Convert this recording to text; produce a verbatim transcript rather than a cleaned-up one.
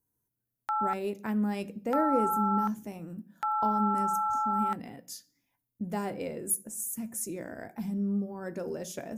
right? And like, there is nothing on this planet that is sexier and more delicious